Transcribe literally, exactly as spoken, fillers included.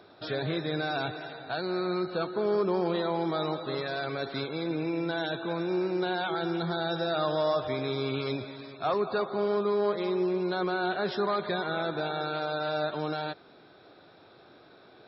شهدنا أن تقولوا يوم القيامة إنا كنا عن هذا غافلين أو تقولوا إنما أشرك آباؤنا